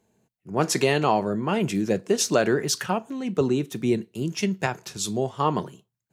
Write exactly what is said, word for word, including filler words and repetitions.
And once again, I'll remind you that this letter is commonly believed to be an ancient baptismal homily.